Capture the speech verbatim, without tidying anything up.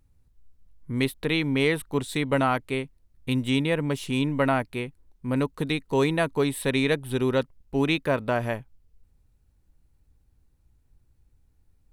ਮਿਸਤਰੀ ਮੇਜ਼ ਕੁਰਸੀ ਬਣਾ ਕੇ, ਇੰਜੀਨੀਅਰ ਮਸ਼ੀਨ ਬਣਾ ਕੇ ਮਨੁੱਖ ਦੀ ਕੋਈ ਨਾ ਕੋਈ ਸਰੀਰਕ ਜ਼ਰੂਰਤ ਪੂਰੀ ਕਰਦਾ ਹੈ.